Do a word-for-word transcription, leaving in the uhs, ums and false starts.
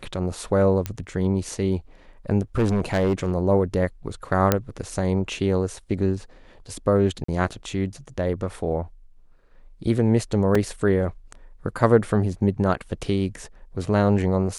wrecked on the swell of the dreamy sea, and the prison cage on the lower deck was crowded with the same cheerless figures disposed in the attitudes of the day before. Even Mister Maurice Frere, recovered from his midnight fatigues, was lounging on the